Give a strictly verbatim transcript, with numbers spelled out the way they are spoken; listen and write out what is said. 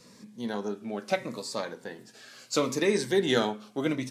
you know, the more technical side of things. So in today's video, we're going to be